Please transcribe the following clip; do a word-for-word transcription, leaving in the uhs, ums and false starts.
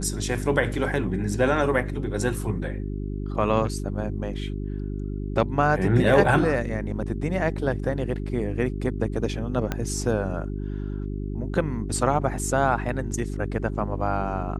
بس انا شايف ربع كيلو حلو بالنسبه لي، انا ربع كيلو بيبقى زي الفل يعني. خلاص تمام ماشي. طب ما فاهمني؟ تديني او اكل، اهم. يعني ما تديني اكلك تاني غير ك... غير الكبده كده، عشان انا بحس ممكن بصراحه بحسها احيانا زفره كده، فما